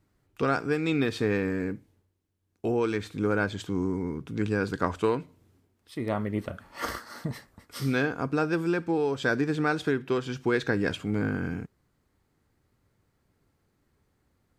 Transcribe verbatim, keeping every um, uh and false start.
Τώρα δεν είναι σε όλες τις τηλεοράσεις του, του δύο χιλιάδες δεκαοκτώ. Σιγά μην ήταν. Ναι, απλά δεν βλέπω, σε αντίθεση με άλλες περιπτώσεις που έσκαγε, ας πούμε,